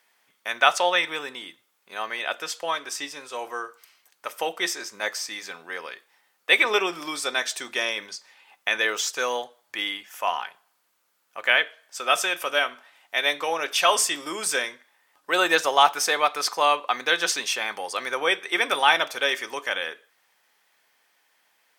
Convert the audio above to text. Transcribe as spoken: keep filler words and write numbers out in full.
And that's all they really need. You know what I mean? At this point, the season's over. The focus is next season, really. They can literally lose the next two games, and they will still be fine. Okay? So that's it for them. And then going to Chelsea losing, really there's a lot to say about this club. I mean, they're just in shambles. I mean, the way, even the lineup today, if you look at it,